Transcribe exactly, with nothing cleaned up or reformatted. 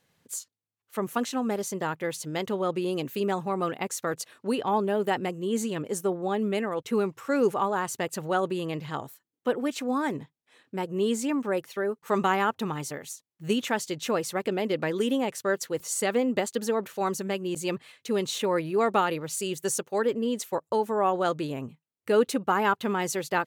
From functional medicine doctors to mental well-being and female hormone experts, we all know that magnesium is the one mineral to improve all aspects of well-being and health. But which one? Magnesium Breakthrough from Bioptimizers, the trusted choice recommended by leading experts with seven best-absorbed forms of magnesium to ensure your body receives the support it needs for overall well-being. Go to bioptimizers dot